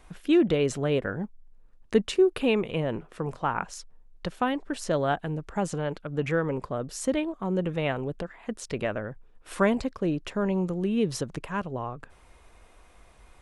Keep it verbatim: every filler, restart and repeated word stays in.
A few days later, the two came in from class to find Priscilla and the president of the German club sitting on the divan with their heads together, frantically turning the leaves of the catalog.